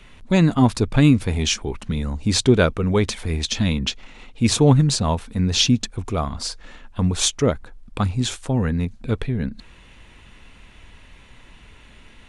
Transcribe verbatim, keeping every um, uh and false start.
When, after paying for his short meal, he stood up and waited for his change, he saw himself in the sheet of glass and was struck by his foreign appearance.